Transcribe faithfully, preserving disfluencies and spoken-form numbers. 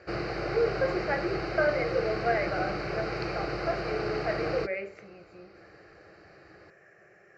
Because if I didn't turn and look over at the freedom to stop, because you suddenly look very sleazy.